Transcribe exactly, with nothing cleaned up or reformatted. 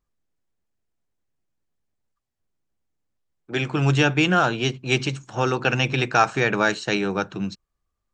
बिल्कुल, मुझे अभी ना ये ये चीज फॉलो करने के लिए काफी एडवाइस चाहिए होगा तुमसे।